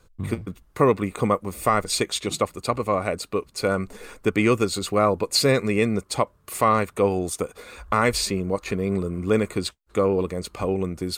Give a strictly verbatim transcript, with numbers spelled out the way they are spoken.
We could probably come up with five or six just off the top of our heads, but um, there'd be others as well. But certainly in the top five goals that I've seen watching England, Lineker's goal against Poland is